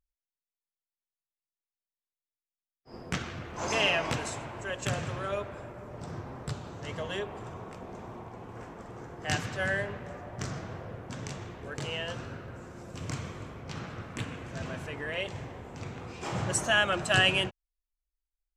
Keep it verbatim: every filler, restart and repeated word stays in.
Okay, I'm going to stretch out the rope, make a loop, half turn, work in, grab my figure eight. This time I'm tying in